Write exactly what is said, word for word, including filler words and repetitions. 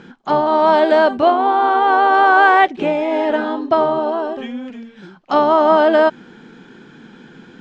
All aboard, get on board. All aboard.